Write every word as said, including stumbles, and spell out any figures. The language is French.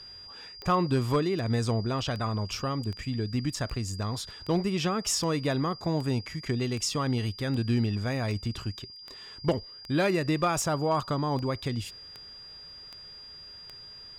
tentent de voler la Maison-Blanche à Donald Trump depuis le début de sa présidence, donc des gens qui sont également convaincus que l'élection américaine de deux mille vingt a été truquée. Bon, là, il y a débat à savoir comment on doit qualifier